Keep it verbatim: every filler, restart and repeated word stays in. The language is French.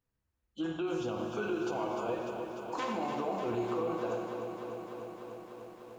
Il devient peu de temps après commandant de l'école d'armée.